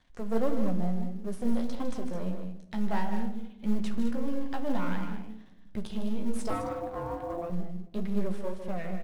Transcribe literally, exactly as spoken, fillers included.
The little woman listened attentively, and then, in the twinkling of an eye, became instead of a woman, a beautiful fairy.